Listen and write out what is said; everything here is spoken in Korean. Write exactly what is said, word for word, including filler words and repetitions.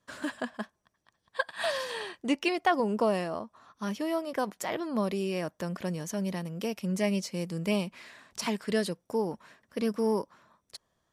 느낌이 딱 온 거예요. 아, 효영이가 짧은 머리의 어떤 그런 여성이라는 게 굉장히 제 눈에 잘 그려졌고, 그리고